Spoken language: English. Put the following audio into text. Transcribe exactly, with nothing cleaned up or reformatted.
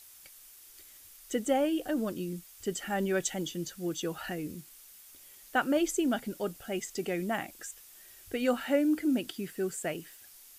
Today, I want you to turn your attention towards your home. That may seem like an odd place to go next, but your home can make you feel safe.